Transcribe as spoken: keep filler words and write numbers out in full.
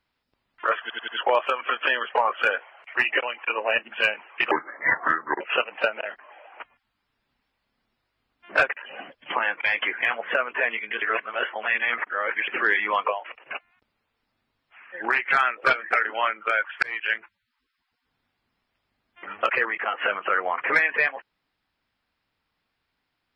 Rescue Squad seven fifteen, response set. Three going to the landing zone. seven ten there. Excellent plan, thank you. Animal seven ten, you can just direct the missile lane in for if you're three, you on golf. Recon seven thirty-one, that's staging. Okay, Recon seven thirty-one. Command to Animal